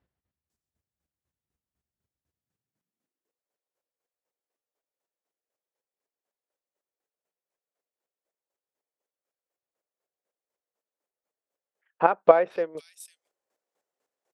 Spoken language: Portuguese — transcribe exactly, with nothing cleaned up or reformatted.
Rapaz, você